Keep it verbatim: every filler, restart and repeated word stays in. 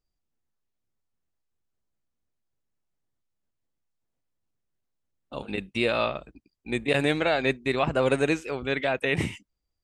او نديها نديها نمرة، ندي الواحدة ولاد رزق ونرجع تاني.